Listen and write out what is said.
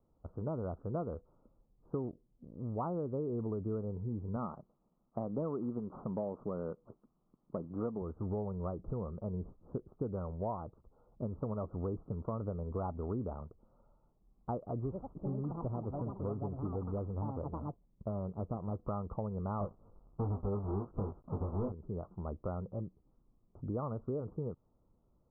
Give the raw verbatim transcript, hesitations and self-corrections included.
after another after another. So why are they able to do it and he's not? And there were even some balls where like, like dribblers rolling right to him, and he st- stood there and watched, and someone else raced in front of him and grabbed the rebound. I, I just, he needs to have a sense of urgency that he doesn't have right now. And I thought Mike Brown calling him out was a bold move, because we haven't seen that from Mike Brown. And to be honest, we haven't seen it